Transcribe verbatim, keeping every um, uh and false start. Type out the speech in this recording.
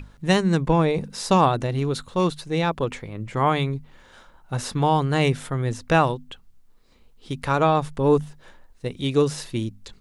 Then the boy saw that he was close to the apple tree, and drawing a small knife from his belt, he cut off both the eagle's feet